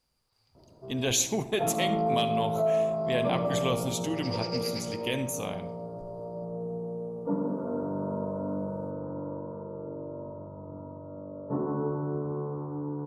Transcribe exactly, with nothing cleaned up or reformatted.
In der Schule denkt man noch, wer ein abgeschlossenes Studium hat, muss intelligent sein.